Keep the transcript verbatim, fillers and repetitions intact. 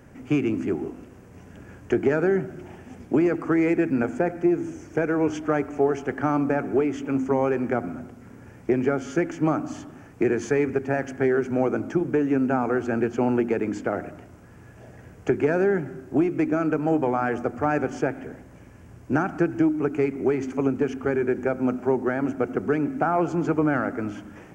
heating fuel. Together, we have created an effective federal strike force to combat waste and fraud in government. In just six months, it has saved the taxpayers more than two billion dollars, and it's only getting started. Together, we've begun to mobilize the private sector, not to duplicate wasteful and discredited government programs, but to bring thousands of Americans